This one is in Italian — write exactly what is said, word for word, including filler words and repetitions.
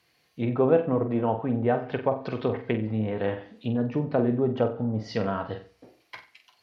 Il governo ordinò quindi altre quattro torpediniere, in aggiunta alle due già commissionate.